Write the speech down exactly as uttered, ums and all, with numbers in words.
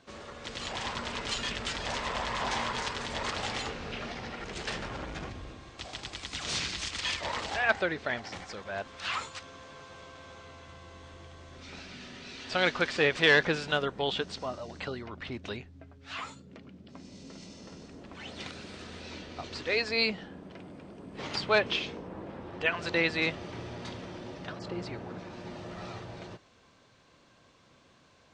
Ah, thirty frames isn't so bad. So I'm gonna quick save here because it's another bullshit spot that will kill you repeatedly. Up's a daisy. Switch. Down's a daisy. Down's a daisy or what?